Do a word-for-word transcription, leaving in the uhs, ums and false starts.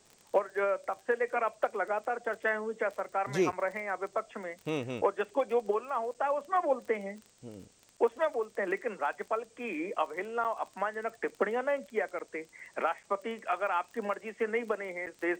और तब से लेकर अब तक लगातार चर्चाएं हुई, चाहे सरकार में हम रहे या विपक्ष में, और जिसको जो बोलना होता है उसमें बोलते हैं उसमें बोलते हैं लेकिन राज्यपाल की अवहेलना अपमानजनक टिप्पणियां नहीं किया करते। राष्ट्रपति अगर आपकी मर्जी से नहीं बने हैं इस देश